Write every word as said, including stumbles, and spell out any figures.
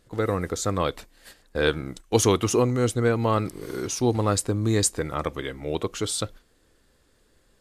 kun Veronika sanoit, osoitus on myös nimenomaan suomalaisten miesten arvojen muutoksessa.